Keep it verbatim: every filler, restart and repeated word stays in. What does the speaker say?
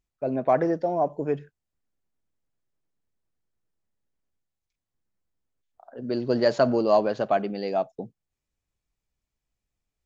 कल मैं पार्टी देता हूँ आपको फिर। बिल्कुल, जैसा बोलो आप वैसा पार्टी मिलेगा आपको।